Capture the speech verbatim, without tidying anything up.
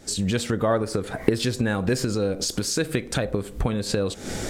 just regardless of, it's just now this is a specific type of point of sales.